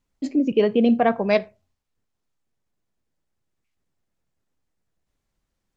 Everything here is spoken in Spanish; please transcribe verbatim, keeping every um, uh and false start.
Es que ni siquiera tienen para comer.